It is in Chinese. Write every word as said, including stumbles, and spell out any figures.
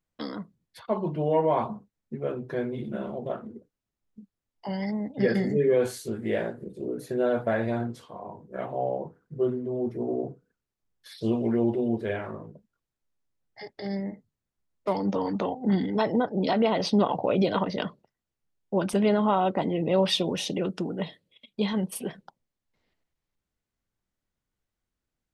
嗯差不多吧，基本跟你呢，我感觉嗯嗯也是嗯这个时间，就是现在白天很长，然后温度就十五六度这样。嗯，懂懂懂，嗯，那那你那边还是暖和一点的，好像我这边的话，感觉没有十五、十六度的样子。